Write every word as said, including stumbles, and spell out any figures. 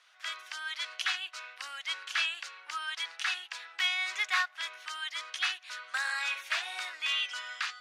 With wood and clay, wood and clay, wood and clay, build it up with wood and clay, my fair lady.